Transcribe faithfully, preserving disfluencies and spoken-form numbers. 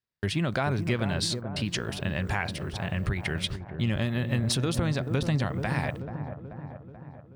You know, God has given us teachers and, and pastors and, and preachers, you know, and, and, and so those things, those things aren't bad.